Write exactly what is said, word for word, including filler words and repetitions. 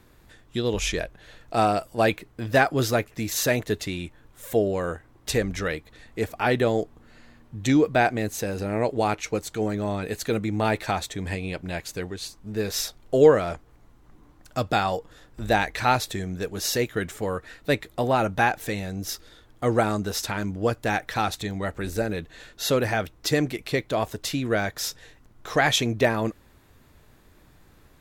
You little shit. Uh, like, that was like the sanctity for Tim Drake. If I don't do what Batman says and I don't watch what's going on, it's going to be my costume hanging up next. There was this aura about that costume that was sacred for, like, a lot of Bat fans around this time, what that costume represented. So to have Tim get kicked off the T-Rex, crashing down